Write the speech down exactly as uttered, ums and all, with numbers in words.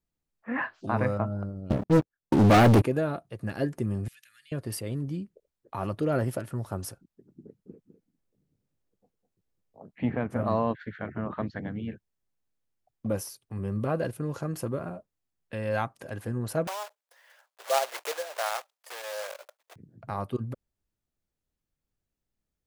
عارفها. و... وبعد كده اتنقلت من فيفا تمانية وتسعين دي على طول على فيفا ألفين وخمسة. فيفا الفين فاهم؟ اه فيفا الفين وخمسة جميل. بس ومن بعد ألفين وخمسة بقى آه، لعبت ألفين وسبعة. وبعد كده لعبت آه، على طول